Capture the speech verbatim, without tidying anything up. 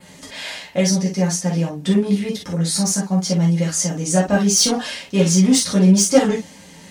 Elles ont été installées en deux mille huit pour le cent cinquantième anniversaire des apparitions et elles illustrent les mystères lumineux.